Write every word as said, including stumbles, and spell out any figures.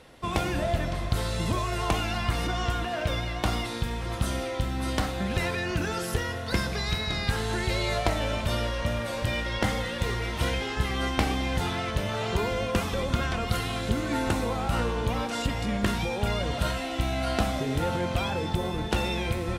Everybody gonna dance.